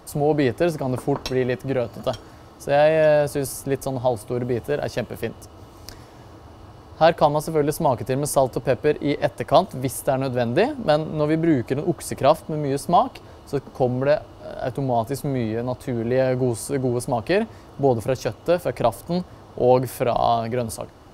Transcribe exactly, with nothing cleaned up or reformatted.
Små biter så kan det fort bli litt grøtete. Så jeg synes litt sånn halvstore biter er kjempefint. Her kan man selvfølgelig smake til med salt og pepper i etterkant hvis det er nødvendig, men når vi bruker en oksekraft med mye smak, så kommer det automatisk mye naturlige gode smaker, både fra kjøttet, fra kraften og fra grønnsaken.